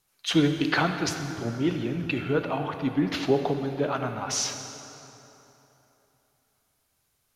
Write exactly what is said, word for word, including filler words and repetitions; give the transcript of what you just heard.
Zu den bekanntesten Bromelien gehört auch die wild vorkommende Ananas.